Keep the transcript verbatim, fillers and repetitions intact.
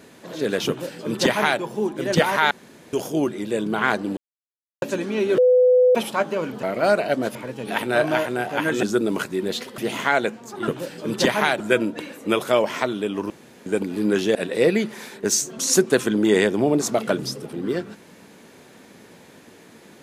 لا شوف امتحان امتحان دخول الى المعاهد التعليميه كيفاش تعدي ولا قرار اما احنا احنا احنا زلنا ما خديناش في حاله امتحان اذا نلقاو حل اذا للنجاح الالي ستة بالمئة هذا هو نسبه اقل من ستة بالمئة